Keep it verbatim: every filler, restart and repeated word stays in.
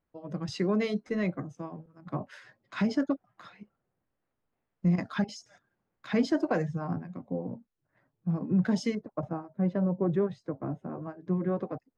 もうだからしごねん行ってないからさ、もうなんか、会社とかいね、会社会社とかでさ、なんかこう、まあ、昔とかさ、会社のこう上司とかさ、まあ、同僚とか